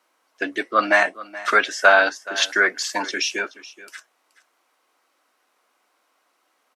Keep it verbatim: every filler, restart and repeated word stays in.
The Diplomat criticized the strict censorship.